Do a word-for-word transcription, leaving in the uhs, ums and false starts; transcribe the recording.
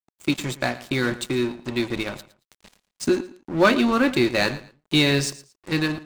features back here to the new videos. So what you want to do then is, in a